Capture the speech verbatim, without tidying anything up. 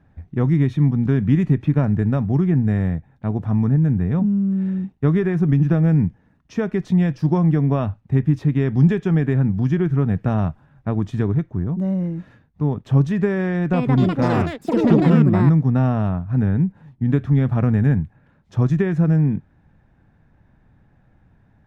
여기 계신 분들 미리 대피가 안 됐나 모르겠네 라고 반문했는데요. 음. 여기에 대해서 민주당은 취약계층의 주거환경과 대피체계의 문제점에 대한 무지를 드러냈다라고 지적을 했고요. 네. 또 저지대다 보니까 조금은 맞는구나 하는 윤 대통령의 발언에는 저지대에 사는